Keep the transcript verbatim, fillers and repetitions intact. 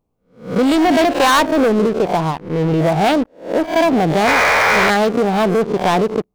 बिल्ली ने बड़े प्यार से लोमड़ी से कहा, लोमड़ी बहन उस तरफ मत जाओ, सुना है कि वहाँ दो शिकारी